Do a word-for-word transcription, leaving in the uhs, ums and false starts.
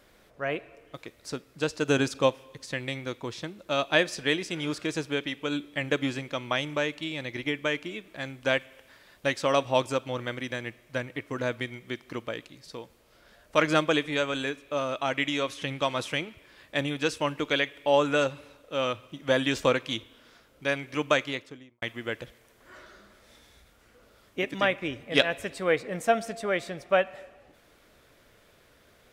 right? Okay, so just at the risk of extending the question, uh, I've really seen use cases where people end up using combine by key and aggregate by key, and that like sort of hogs up more memory than it than it would have been with group by key. So, for example, if you have a list, uh, R D D of string comma string, and you just want to collect all the uh, values for a key, then group by key actually might be better. It might be in yeah. that situation, in some situations, but